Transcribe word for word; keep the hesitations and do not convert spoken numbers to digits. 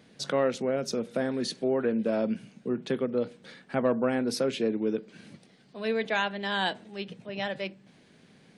NASCAR as well. It's a family sport, and um, we're tickled to have our brand associated with it. When we were driving up, we we got a big